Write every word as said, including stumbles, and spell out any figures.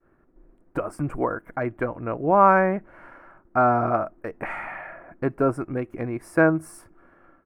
doesn't work. I don't know why. Uh, it, it doesn't make any sense.